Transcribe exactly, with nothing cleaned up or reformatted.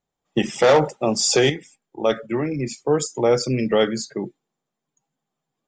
He felt unsafe like during his first lesson in driving school.